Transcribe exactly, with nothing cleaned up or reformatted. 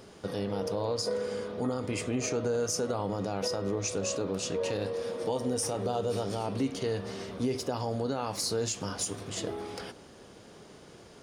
قیمت هاست، اون هم پیش بینی شده سه دهم درصد رشد داشته باشه که باز نسبت به عدد قبلی که یک دهم بوده افزایش محسوب میشه.